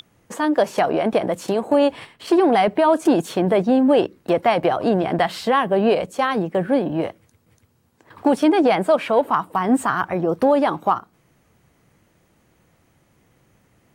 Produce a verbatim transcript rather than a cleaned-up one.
三个小圆点的秦徽是用来标记秦的音位，也代表一年的十二个月加一个闰月。古琴的演奏手法繁杂而又多样化。